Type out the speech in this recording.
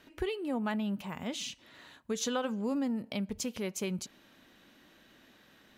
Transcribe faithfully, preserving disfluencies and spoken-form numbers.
Putting your money in cash, which a lot of women in particular tend to